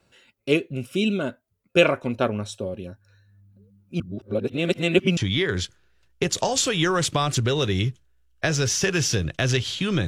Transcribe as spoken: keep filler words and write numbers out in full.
È un film per raccontare una storia. In two years, it's also your responsibility as a citizen, as a human,